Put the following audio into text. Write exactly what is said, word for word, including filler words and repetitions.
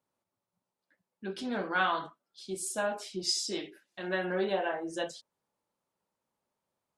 Looking around, he sought his ship and then realized that